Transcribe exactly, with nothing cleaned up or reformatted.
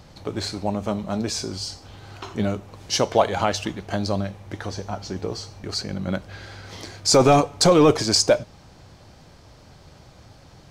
but this is one of them, and this is, you know, shop like your high street depends on it, because it actually does. You'll see in a minute. So the Totally Local is a step